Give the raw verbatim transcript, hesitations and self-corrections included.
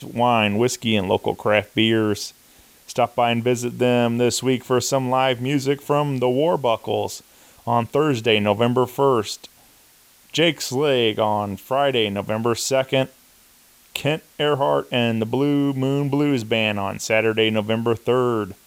wine, whiskey, and local craft beers. Stop by and visit them this week for some live music from the Warbuckles on Thursday, November first. Jake's Leg on Friday, November second. Kent Earhart and the Blue Moon Blues Band on Saturday, November third.